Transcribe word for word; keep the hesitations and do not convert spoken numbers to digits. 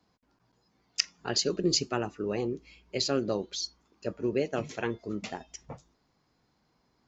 El seu principal afluent és el Doubs, que prové del Franc Comtat.